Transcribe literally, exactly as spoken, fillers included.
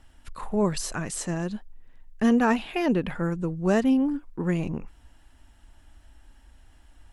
"Of course," I said, and I handed her the wedding ring.